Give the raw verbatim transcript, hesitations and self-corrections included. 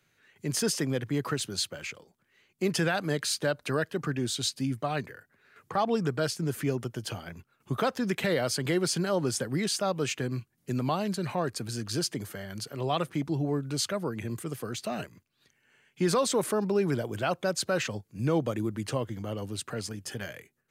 insisting that it be a Christmas special. Into that mix stepped director-producer Steve Binder, probably the best in the field at the time, who cut through the chaos and gave us an Elvis that reestablished him in the minds and hearts of his existing fans and a lot of people who were discovering him for the first time. He is also a firm believer that without that special, nobody would be talking about Elvis Presley today.